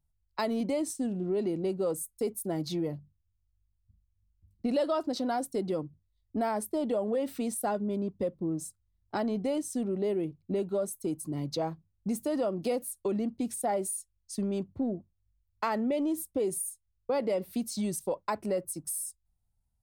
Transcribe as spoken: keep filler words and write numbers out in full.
and e dey Surulere, Lagos State, Nigeria. The Lagos National Stadium na stadium wey fit serve many purpose and e dey Surulere, Lagos State, Naija. The stadium get Olympic-size swimming pool and many space wey dem fit use for athletics.